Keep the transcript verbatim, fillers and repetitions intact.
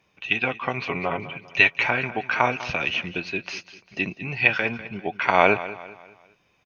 Jeder Konsonant, der kein Vokalzeichen besitzt, den inhärenten Vokal